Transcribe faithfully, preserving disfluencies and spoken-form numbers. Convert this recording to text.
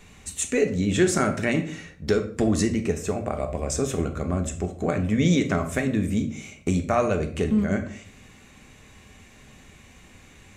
stupide. Il est juste en train de poser des questions par rapport à ça sur le comment du pourquoi. Lui est en fin de vie et il parle avec quelqu'un. Mm.